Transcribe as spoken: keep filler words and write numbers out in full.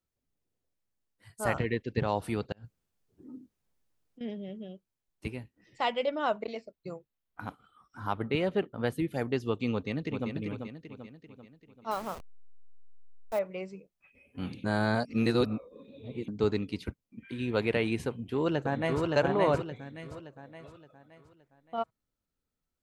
हाँ। सैटरडे तो तेरा ऑफ ही होता है। हम्म हम्म हम्म। ठीक है। सैटरडे में हाफ डे ले सकती हूँ। हाँ, हाफ डे या फिर वैसे भी फाइव डेज वर्किंग होती है ना तेरी कंपनी में। हाँ हाँ, फाइव डेज ही। हम्म, अ, इन दो दो दिन की छुट्टी वगैरह ये सब जो लगाना है कर लो, और हाँ